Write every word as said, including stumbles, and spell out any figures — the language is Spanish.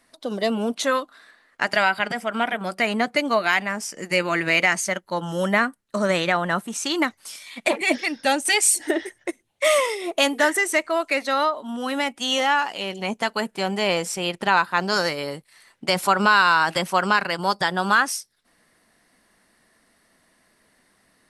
Acostumbré mucho a trabajar de forma remota y no tengo ganas de volver a ser comuna o de ir a una oficina. Entonces, entonces es como que yo muy metida en esta cuestión de seguir trabajando de, de forma, de forma remota, no más.